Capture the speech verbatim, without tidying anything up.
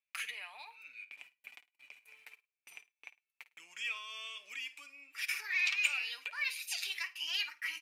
그래요? 음. 로리야, 우리 이쁜... 아유, 뻘 수지 걔가 대박. 그